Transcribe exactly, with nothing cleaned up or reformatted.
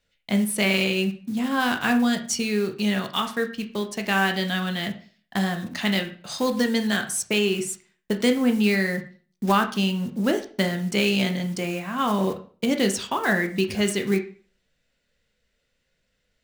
and say, yeah, I want to, you know, offer people to God and I want to um, kind of hold them in that space. But then when you're walking with them day in and day out, it is hard because it re-